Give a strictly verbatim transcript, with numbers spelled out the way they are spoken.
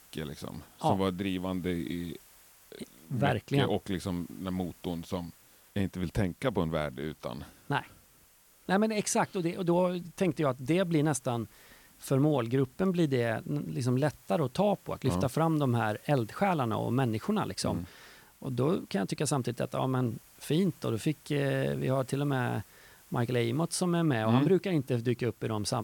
liksom, ja. som var drivande i verkligen. Och liksom den motorn som jag inte vill tänka på en värld utan. Nej, Nej men exakt, och, det, och då tänkte jag att det blir nästan, för målgruppen blir det liksom lättare att ta på, att lyfta ja. fram de här eldsjälarna och människorna liksom. Mm. Och då kan jag tycka samtidigt att ja men fint, och då fick eh, vi har till och med Michael Amott som är med, och mm. han brukar inte dyka upp i de sam-